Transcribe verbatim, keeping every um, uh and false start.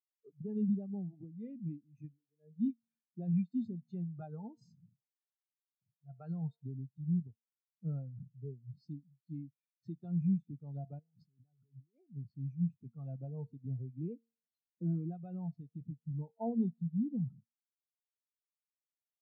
bien évidemment, vous voyez, mais je, je l'indique, la justice, elle tient une balance, la balance de l'équilibre, euh, c'est, c'est injuste quand la balance est mal réglée, mais c'est juste quand la balance est bien réglée. Euh, la balance est effectivement en équilibre,